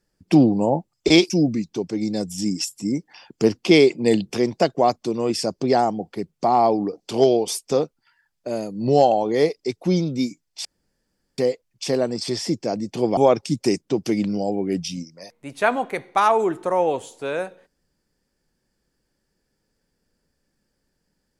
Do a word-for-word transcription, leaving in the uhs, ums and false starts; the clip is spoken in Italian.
trentuno e subito per i nazisti, perché nel trentaquattro noi sappiamo che Paul Trost eh, muore e quindi c'è, c'è la necessità di trovare un nuovo architetto per il nuovo regime. Diciamo che Paul Trost